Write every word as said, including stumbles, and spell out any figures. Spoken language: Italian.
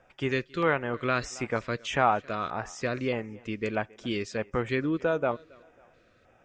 L'architettura neoclassica facciata a salienti della chiesa è preceduta da una